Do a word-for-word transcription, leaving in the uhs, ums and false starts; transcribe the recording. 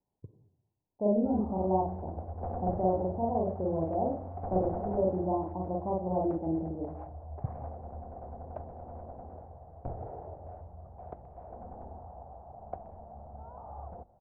Tenien parlat-se, perquè l'abraçada al seu hotel pareixia arribar a records de la nit anterior.